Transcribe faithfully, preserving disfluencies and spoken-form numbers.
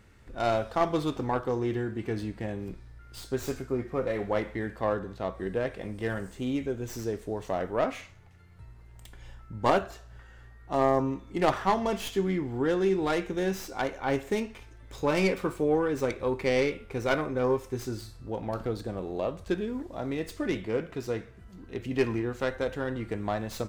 Uh, combos with the Marco Leader because you can specifically put a Whitebeard card to the top of your deck and guarantee that this is a four five rush. But, um, you know, how much do we really like this? I, I think playing it for four is like okay, because I don't know if this is what Marco's going to love to do. I mean, it's pretty good because like if you did Leader Effect that turn, you can minus something